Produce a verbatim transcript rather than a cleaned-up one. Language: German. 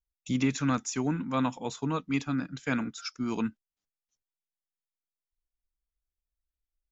Die Detonation war noch aus hundert Metern Entfernung zu spüren.